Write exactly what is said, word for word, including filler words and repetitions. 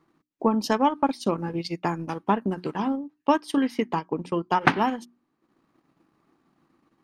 Qualsevol persona visitant del parc natural pot sol·licitar consultar el pla de seguretat.